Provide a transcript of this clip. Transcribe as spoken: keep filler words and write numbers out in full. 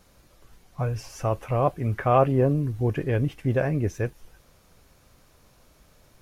Als Satrap in Karien wurde er nicht wieder eingesetzt.